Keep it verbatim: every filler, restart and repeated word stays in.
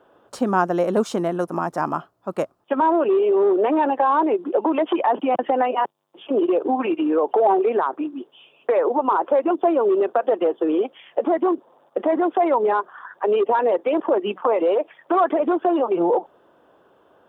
ထင်ပါတယ်လေအလုပ်ရှင်နဲ့လုပ်သမားကြားမှာဟုတ်ကဲ့ကျမတို့လေဟိုနိုင်ငံတကာကနေအခုလက်ရှိအာဆီယံဆယ်နိုင်ငံရှိနေတဲ့ဥပဒေတွေတော့ကိုအောင်လေးလာပြီးပြီကဲဥပမာအထည်ချုပ်စက်ရုံတွေနဲ့ပတ်သက်တယ်ဆိုရင်အထည်ချုပ်အထည်ချုပ်စက်ရုံများအနေထားနဲ့တင်းဖွဲ့စည်းဖွဲ့တယ်သူတို့အထည်ချုပ်စက်ရုံတွေကို